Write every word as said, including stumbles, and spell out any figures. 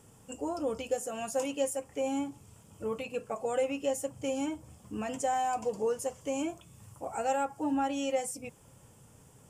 इनको रोटी का समोसा भी कह सकते हैं, रोटी के पकोड़े भी कह सकते हैं, मन चाहे आप वो बोल सकते हैं। और अगर आपको हमारी ये रेसिपी